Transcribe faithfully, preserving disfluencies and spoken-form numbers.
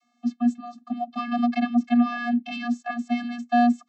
Los puestos como pueblo no queremos que lo hagan. Ellos hacen estas